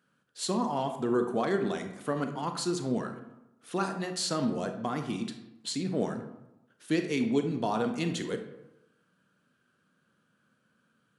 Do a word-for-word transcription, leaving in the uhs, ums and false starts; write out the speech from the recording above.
Saw off the required length from an ox's horn. Flatten it somewhat by heat, see horn. Fit a wooden bottom into it.